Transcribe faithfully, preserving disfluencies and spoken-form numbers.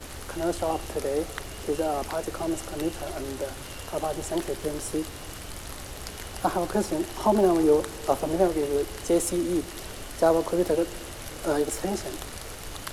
Canal Shop today is a party commerce committer and a party secretary P M C. I have a question. How many of you are familiar with J C E, Java Computer uh, Extension?